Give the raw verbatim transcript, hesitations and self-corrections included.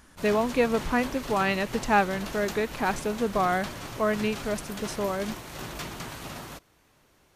They won't give a pint of wine at the tavern for a good cast of the bar, or a neat thrust of the sword.